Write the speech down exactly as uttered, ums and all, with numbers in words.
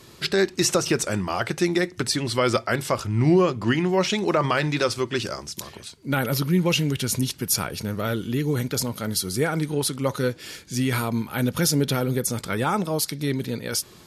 stellt. Ist das jetzt ein Marketing-Gag, beziehungsweise einfach nur Greenwashing, oder meinen die das wirklich ernst, Markus? Nein, also Greenwashing möchte ich das nicht bezeichnen, weil Lego hängt das noch gar nicht so sehr an die große Glocke. Sie haben eine Pressemitteilung jetzt nach drei Jahren rausgegeben mit ihren ersten